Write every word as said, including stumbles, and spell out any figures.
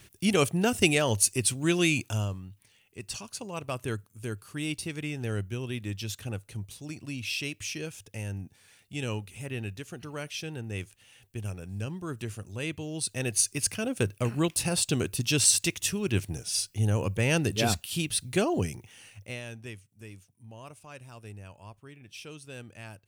you know, if nothing else, it's really, um, it talks a lot about their, their creativity and their ability to just kind of completely shapeshift and, you know, head in a different direction. And they've been on a number of different labels, and it's it's kind of a, a real testament to just stick-to-itiveness, you know, a band that just yeah. keeps going. And they've they've modified how they now operate, and it shows them at